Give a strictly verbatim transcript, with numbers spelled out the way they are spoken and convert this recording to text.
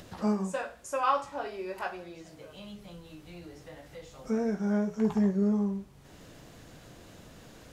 Oh. So, so I'll tell you, having used it, anything you do is beneficial. I, I, I think so.